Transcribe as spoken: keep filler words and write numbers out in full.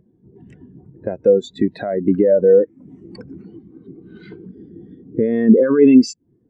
Got those two tied together. And everything's